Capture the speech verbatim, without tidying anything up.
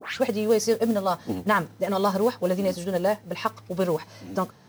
واحد يصير ابن الله. نعم، لأن الله روح والذين يسجدون الله بالحق وبالروح. دونك